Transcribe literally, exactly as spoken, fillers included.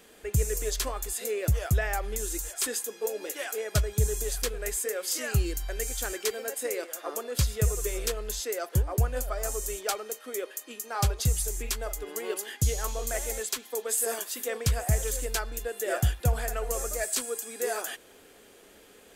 They in the bitch crunk as hell, yeah. Loud music, sister booming, yeah. Everybody in the bitch feeling they self. Shit, yeah. A nigga tryna get in a tail. I wonder if she ever been here on the shelf. I wonder if I ever be y'all in the crib, eating all the chips and beating up the ribs. Yeah, I'm a Mac and it speak for itself. She gave me her address, cannot meet her there. Don't have no rubber, got two or three there.